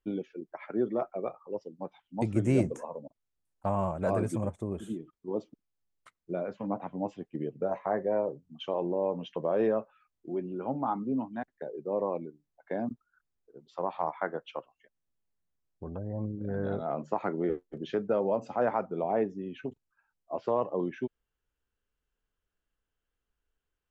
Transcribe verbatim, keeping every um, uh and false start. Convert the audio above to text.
اللي في التحرير لا بقى خلاص المتحف المصري اللي جنب الجديد. الاهرامات. اه لا اه ده لسه ما الجديد رحتوش. الكبير هو اسمه، لا اسمه المتحف المصري الكبير. ده حاجه ما شاء الله مش طبيعيه، واللي هم عاملينه هناك كاداره للمكان بصراحه حاجه تشرف يعني. والله يعني يعني آه، انا انصحك ب- بشده، وانصح اي حد لو عايز يشوف اثار او يشوف